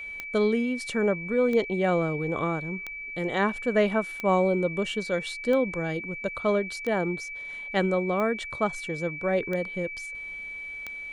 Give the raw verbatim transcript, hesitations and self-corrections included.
The leaves turn a brilliant yellow in autumn, and after they have fallen the bushes are still bright with the colored stems and the large clusters of bright red hips.